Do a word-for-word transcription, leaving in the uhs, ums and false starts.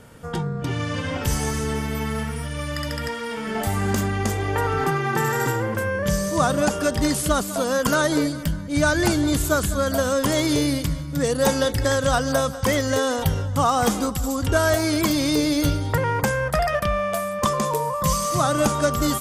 වරකදි සසලයි යලි නිසසල වෙයි වෙරළට රළ පෙළ ආදු පුදයි වරකදි